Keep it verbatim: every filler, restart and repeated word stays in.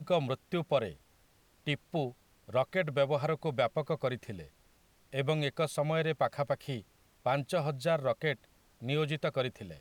ଙ୍କ ମୃତ୍ୟୁ ପରେ ଟିପୁ ରକେଟ୍ ବ୍ୟବହାରକୁ ବ୍ୟାପକ କରିଥିଲେ ଏବଂ ଏକ ସମୟରେ ପାଖାପାଖି ପାଞ୍ଚ ହଜାର ରକେଟ୍ ନିୟୋଜିତ କରିଥିଲେ ।